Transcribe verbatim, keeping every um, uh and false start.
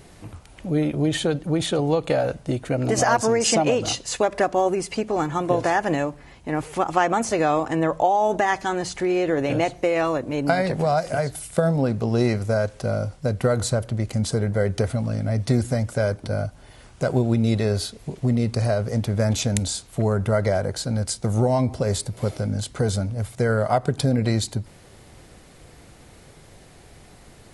We we should we should look at decriminalizing this Operation H swept up all these people on Humboldt yes. Avenue, you know, f five months ago, and they're all back on the street, or they yes. met bail. It made no I, difference. Well, I, I firmly believe that uh, that drugs have to be considered very differently, and I do think that uh, that what we need is we need to have interventions for drug addicts, and it's the wrong place to put them is prison. If there are opportunities to